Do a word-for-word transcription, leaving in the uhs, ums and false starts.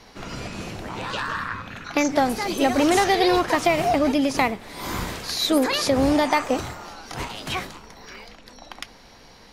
Entonces, lo primero que tenemos que hacer es utilizar su segundo ataque.